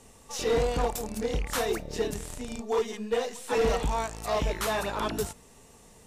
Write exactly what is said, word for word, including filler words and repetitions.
Check couple mixtape, jealousy where your nuts at. I'm the heart of Atlanta, I'm the